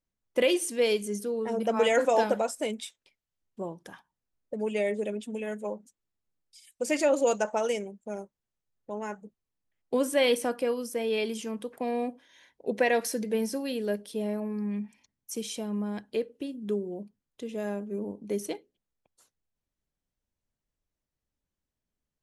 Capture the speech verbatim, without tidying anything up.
três vezes o A da mulher volta Bioacetano. bastante. Volta. Da mulher, geralmente a mulher volta. Você já usou a da Paleno pra pomada? Usei, só que eu usei ele junto com o peróxido de benzoíla, que é um... se chama Epiduo. Tu já viu desse?